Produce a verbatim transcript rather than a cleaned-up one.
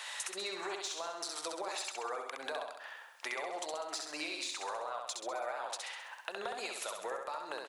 The new rich lands of the west were opened up. The old lands in the east were allowed to wear out, and many of them were abandoned.